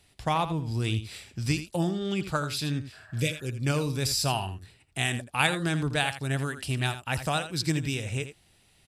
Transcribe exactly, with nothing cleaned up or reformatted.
probably the only person that would know this song. And I remember back whenever it came out, I thought it was going to be a hit.